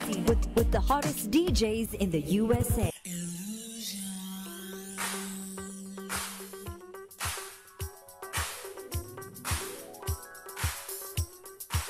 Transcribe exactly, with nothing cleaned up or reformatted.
with, with the hottest D Js in the U S A.